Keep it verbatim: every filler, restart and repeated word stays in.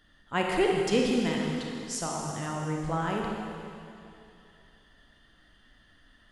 "I could dig him out," Solomon Owl replied.